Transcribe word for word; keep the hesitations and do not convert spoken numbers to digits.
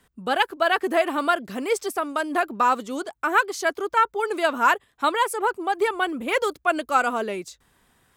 बरख बरख धरि हमर घनिष्ठ सम्बन्धक बावजूद अहाँक शत्रुतापूर्ण व्यवहार हमरा सभक मध्य मनभेद उत्पन्न कऽ रहल अछि।